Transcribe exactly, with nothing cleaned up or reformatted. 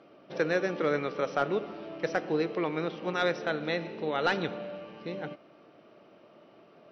Tener dentro de nuestra salud que es acudir por lo menos una vez al médico al año, ¿sí?